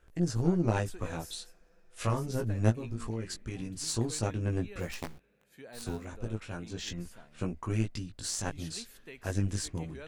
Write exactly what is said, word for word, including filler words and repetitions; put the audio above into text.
In his whole life, perhaps, Franz had never before experienced so sudden an impression, so rapid a transition from gaiety to sadness as in this moment.